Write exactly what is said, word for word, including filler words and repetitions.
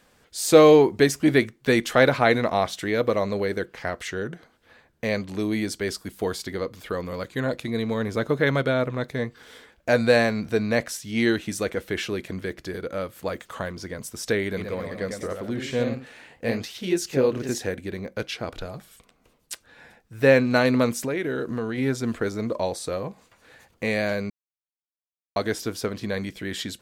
So basically they, they try to hide in Austria, but on the way they're captured. And Louis is basically forced to give up the throne. They're like, you're not king anymore. And he's like, okay, my bad, I'm not king. And then the next year, he's like officially convicted of like crimes against the state and going, going against, against the revolution. revolution. And he is killed with his head getting a chopped off. Then nine months later, Marie is imprisoned also. And August of seventeen ninety-three, she's